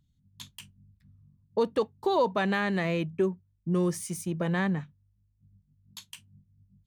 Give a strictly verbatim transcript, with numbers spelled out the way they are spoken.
Otoko banana edo n'osisi banana.